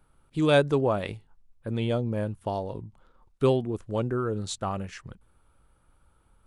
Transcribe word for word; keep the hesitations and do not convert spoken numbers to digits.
He led the way, and the young man followed, filled with wonder and astonishment.